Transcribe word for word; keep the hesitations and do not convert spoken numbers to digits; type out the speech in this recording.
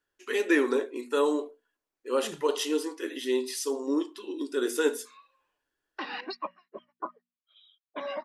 perdeu, né? Então, eu acho que potinhos inteligentes são muito interessantes.